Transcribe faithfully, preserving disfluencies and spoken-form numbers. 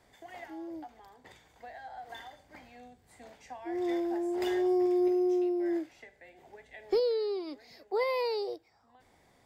twenty dollars a month, but it allows for you to charge your customers a cheaper shipping, which in hmm. wait.